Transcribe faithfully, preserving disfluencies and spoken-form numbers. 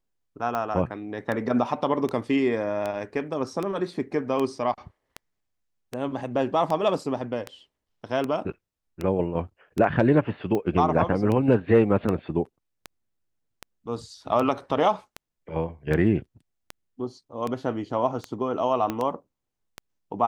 لا لا لا، كان كانت جامده، حتى برضو كان في آه، كبده، بس انا ماليش في الكبده قوي الصراحه. انا ما بحبهاش، بعرف اعملها بس ما بحبهاش. تخيل بقى. لا والله. لا خلينا في الصدوق، بعرف جميل. اعمل بس ما هتعمله لنا بحبهاش. ازاي مثلا الصدوق؟ بص اقول لك الطريقه. اه يا ريت. بص هو يا باشا بيشوحوا السجق الاول على النار،